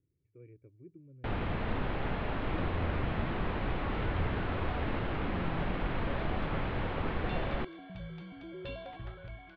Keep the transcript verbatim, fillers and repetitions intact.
История это выдуманная.